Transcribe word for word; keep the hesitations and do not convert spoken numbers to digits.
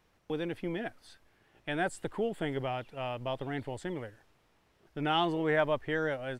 within a few minutes. And that's the cool thing about, uh, about the rainfall simulator. The nozzle we have up here, uh,